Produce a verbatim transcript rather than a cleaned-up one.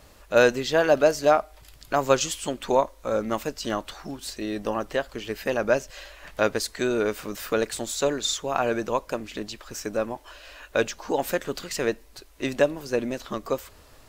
Euh, déjà la base là, là on voit juste son toit, euh, mais en fait il y a un trou, c'est dans la terre que je l'ai fait à la base, euh, parce que euh, faut, fallait que son sol soit à la bedrock comme je l'ai dit précédemment. Euh, du coup en fait le truc ça va être, évidemment vous allez mettre un coffre